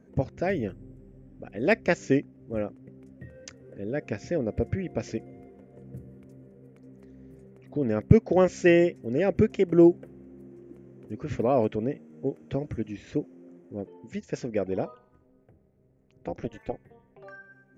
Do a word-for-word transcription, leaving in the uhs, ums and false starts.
portail, bah, elle l'a cassé. Voilà. Elle l'a cassé, on n'a pas pu y passer. Du coup, on est un peu coincé. On est un peu keblo. Du coup, il faudra retourner au temple du sceau. On va vite fait sauvegarder là. Temple du temps.